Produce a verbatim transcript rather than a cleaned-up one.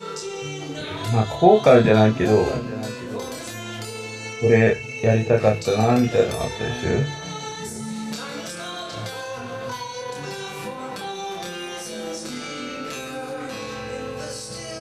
まあ後悔じゃないけど、これやりたかったなみたいなのがあったりする？